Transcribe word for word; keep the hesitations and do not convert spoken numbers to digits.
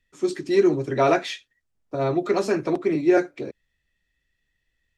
فلوس كتير وما ترجعلكش. فممكن اصلا انت ممكن يجي لك